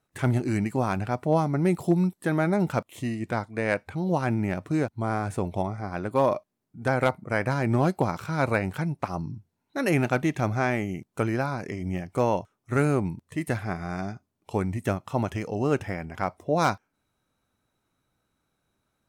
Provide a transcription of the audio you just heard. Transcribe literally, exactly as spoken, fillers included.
ทำอย่างอื่นดีกว่านะครับเพราะว่ามันไม่คุ้มจะมานั่งขับขี่ตากแดดทั้งวันเนี่ยเพื่อมาส่งของอาหารแล้วก็ได้รับรายได้น้อยกว่าค่าแรงขั้นต่ำนั่นเองนะครับที่ทำให้กอริลลาเองเนี่ยก็เริ่มที่จะหาคนที่จะเข้ามาเทคโอเวอร์แทนนะครับเพราะว่า